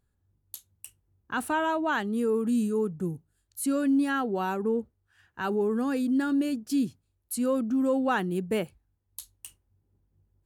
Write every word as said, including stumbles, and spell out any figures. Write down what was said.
Afárá wà ní orí odò tí ó ní àwọ̀ aró, àwòrán iná méjì tí ó dúró wà níbẹ̀.